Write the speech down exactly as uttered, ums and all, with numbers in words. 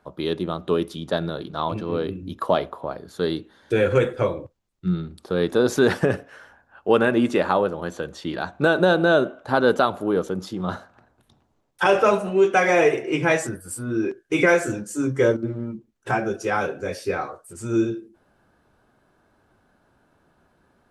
别的地方堆积在那里，然后就会一块一块的，所以对会痛。嗯，所以这是我能理解她为什么会生气啦。那那那她的丈夫有生气吗？她丈夫大概一开始只是一开始是跟她的家人在笑，只是